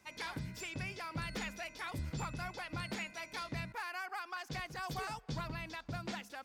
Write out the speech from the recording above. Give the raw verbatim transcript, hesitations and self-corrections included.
She be on my tested coast, poked her with my tested coat and pat her on my schedule. Rolling up them vegetables.